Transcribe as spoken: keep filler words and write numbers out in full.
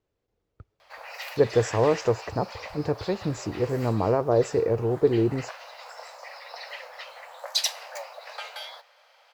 Wird der Sauerstoff knapp, unterbrechen sie ihre normalerweise aerobe Lebensweise.